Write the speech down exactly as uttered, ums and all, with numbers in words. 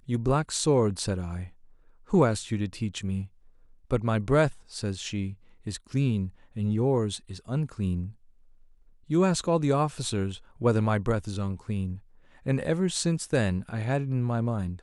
You black sword, said I, who asked you to teach me? But my breath, says she, is clean, and yours is unclean. You ask all the officers whether my breath is unclean, and ever since then I had it in my mind.